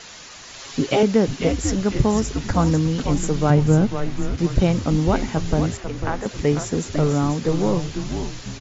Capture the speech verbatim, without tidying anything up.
He added that Singapore's economy and survival depend on what happens in other places around the world.